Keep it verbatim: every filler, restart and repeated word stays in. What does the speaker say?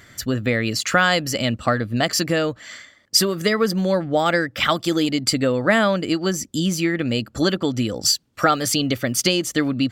with various tribes and part of Mexico. So if there was more water calculated to go around, it was easier to make political deals, promising different states there would be